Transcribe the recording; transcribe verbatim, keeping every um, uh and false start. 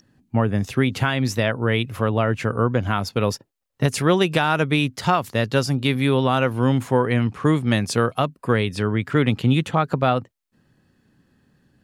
more than three times that rate for larger urban hospitals. That's really got to be tough. That doesn't give you a lot of room for improvements or upgrades or recruiting. Can you talk about